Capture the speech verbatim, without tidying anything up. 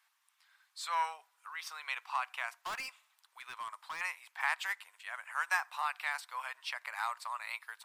So, I recently made a podcast buddy. We live on a planet. He's Patrick, and if you haven't heard that podcast, go ahead and check it out. It's on Anchor. It's